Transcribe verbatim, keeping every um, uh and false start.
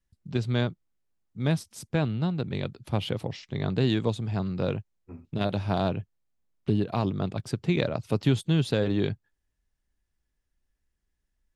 det som är mest spännande med fasciaforskningen, det är ju vad som händer när det här blir allmänt accepterat. För att just nu så är det ju